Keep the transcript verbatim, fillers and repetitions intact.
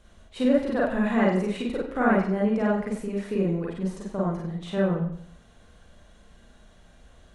She lifted up her head as if she took pride in any delicacy of feeling which Mister Thornton had shown.